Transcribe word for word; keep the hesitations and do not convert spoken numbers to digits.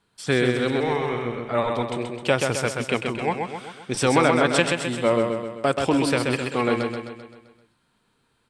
C'est vraiment. euh, alors, dans ton cas, ça s'applique un peu moins, mais c'est vraiment la matière qui va pas trop nous servir dans la vie.